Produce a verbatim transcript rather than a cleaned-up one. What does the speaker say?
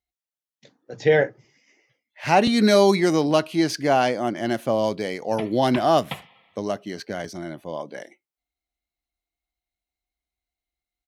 Let's hear it. How do you know you're the luckiest guy on N F L All Day, or one of the luckiest guys on N F L All Day?